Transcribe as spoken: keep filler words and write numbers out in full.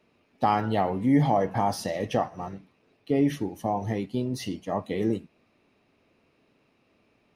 但由於害怕寫作文，幾乎放棄堅持咗幾年